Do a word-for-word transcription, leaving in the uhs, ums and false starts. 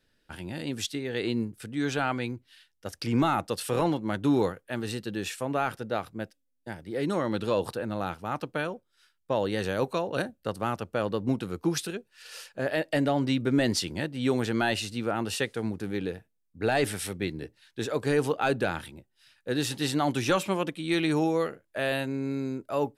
Hè? Investeren in verduurzaming, dat klimaat, dat verandert maar door. En we zitten dus vandaag de dag met ja, die enorme droogte en een laag waterpeil. Paul, jij zei ook al, hè, dat waterpeil, dat moeten we koesteren. Uh, en, en dan die bemensing, hè, die jongens en meisjes die we aan de sector moeten willen blijven verbinden. Dus ook heel veel uitdagingen. Uh, dus het is een enthousiasme wat ik in jullie hoor. En ook